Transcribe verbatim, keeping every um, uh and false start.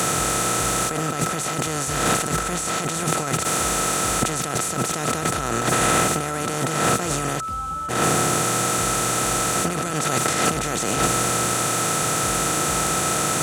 Written by Chris Hedges for the Chris Hedges Report, hedges dot substack dot com. Narrated by Eunice. New Brunswick, New Jersey.